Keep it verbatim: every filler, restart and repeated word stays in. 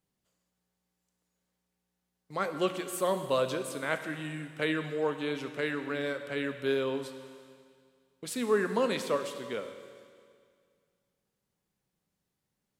You might look at some budgets, and after you pay your mortgage or pay your rent, pay your bills, we see where your money starts to go.